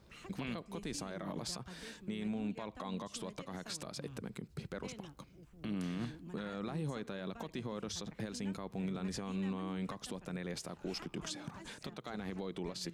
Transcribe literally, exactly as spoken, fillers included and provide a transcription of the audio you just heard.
kun mä käyn kotisairaalassa, niin mun palkka on kaksituhattakahdeksansataaseitsemänkymmentä peruspalkka. Mm. Lähihoitajalla kotihoidossa Helsingin kaupungilla niin se on noin kaksituhattaneljäsataakuusikymmentäyksi euroa. Totta kai näihin voi tulla sit